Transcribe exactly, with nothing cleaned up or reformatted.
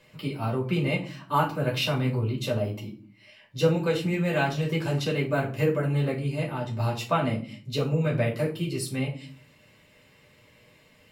कि आरोपी ने आत्मरक्षा में गोली चलाई थी। जम्मू कश्मीर में राजनीतिक हलचल एक बार फिर बढ़ने लगी है। आज भाजपा ने जम्मू में बैठक की, जिसमें